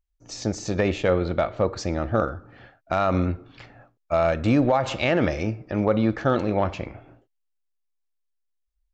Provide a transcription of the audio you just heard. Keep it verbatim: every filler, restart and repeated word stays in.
since today's show is about focusing on her. Um, uh, do you watch anime, and what are you currently watching?